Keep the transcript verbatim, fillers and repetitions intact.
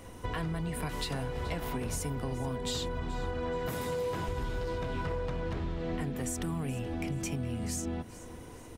and manufacture every single watch. And the story continues.